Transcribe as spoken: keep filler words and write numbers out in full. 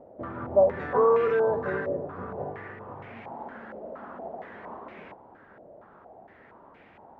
Like road ahead.